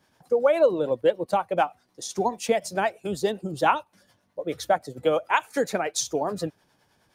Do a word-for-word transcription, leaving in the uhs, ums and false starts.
to wait a little bit. We'll talk about the storm chance tonight, who's in, who's out, what we expect as we go after tonight's storms. And